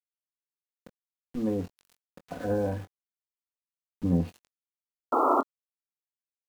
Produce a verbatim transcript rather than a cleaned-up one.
ماشي. آه ماشي.